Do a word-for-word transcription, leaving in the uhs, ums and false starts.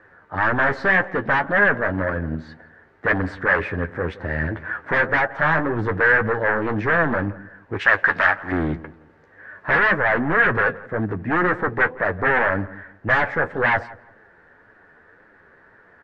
I myself did not know of von Neumann's demonstration at first hand, for at that time it was available only in German, which I could not read. However, I knew of it from the beautiful book by Born, Natural Philosophy.